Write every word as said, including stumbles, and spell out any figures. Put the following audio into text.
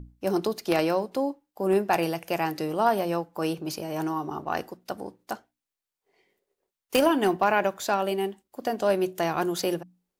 johon tutkija joutuu, kun ympärille kerääntyy laaja joukko ihmisiä janoamaan vaikuttavuutta. Tilanne on paradoksaalinen, kuten toimittaja Anu Silver